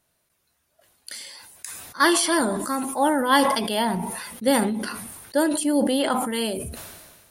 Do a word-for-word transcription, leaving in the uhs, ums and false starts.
I shall come all right again, then, don't you be afraid.